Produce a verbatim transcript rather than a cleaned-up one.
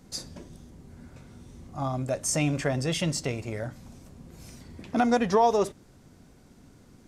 um, that same transition state here. And I'm going to draw those